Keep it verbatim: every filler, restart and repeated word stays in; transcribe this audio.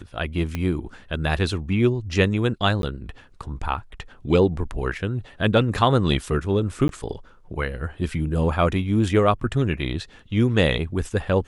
I give you, and that is a real, genuine island, compact, well-proportioned, and uncommonly fertile and fruitful, where, if you know how to use your opportunities, you may, with the help